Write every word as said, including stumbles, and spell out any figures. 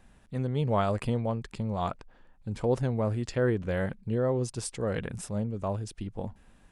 In the meanwhile came one to King Lot, and told him while he tarried there, Nero was destroyed and slain with all his people.